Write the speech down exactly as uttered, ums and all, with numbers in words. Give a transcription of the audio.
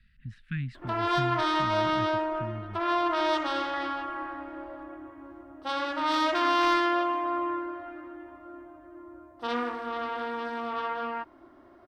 His face was the same colour as his trousers.